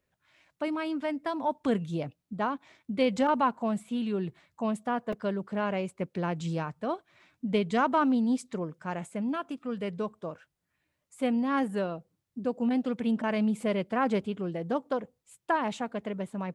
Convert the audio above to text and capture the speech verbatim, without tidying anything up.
Păi mai inventăm o pârghie, da? Degeaba Consiliul constată că lucrarea este plagiată, degeaba ministrul care a semnat titlul de doctor semnează documentul prin care mi se retrage titlul de doctor, stai așa că trebuie să mai